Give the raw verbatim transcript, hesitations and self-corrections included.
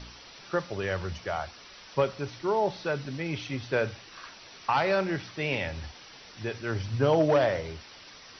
cripple the average guy. But this girl said to me, she said, I understand that there's no way